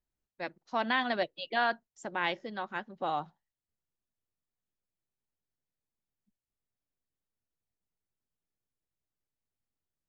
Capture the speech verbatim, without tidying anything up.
แบบพอนั่งอะไรแบบนี้ก็สบายขึ้นเนาะคะคุณปอ